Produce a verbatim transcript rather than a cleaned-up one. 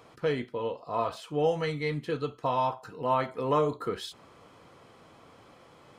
people are swarming into the park like locusts.